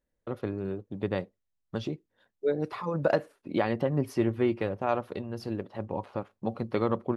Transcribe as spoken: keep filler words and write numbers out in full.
في ال- في البداية. ماشي. وتحاول بقى ت- يعني تعمل سيرفي كده، تعرف ايه الناس اللي بتحبه اكتر، ممكن تجرب كل